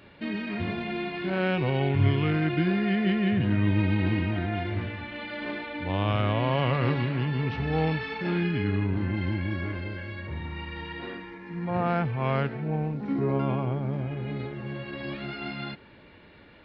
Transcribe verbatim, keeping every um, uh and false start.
Can only be you. My arms won't free you. My heart won't try.